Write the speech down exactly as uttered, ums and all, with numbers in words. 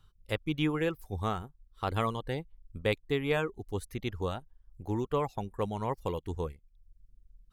Epidural ফোঁহা সাধাৰণতে বেক্টেৰিয়াৰ উপস্থিতিত হোৱা গুৰুতৰ সংক্ৰমণৰ ফলতো হয়।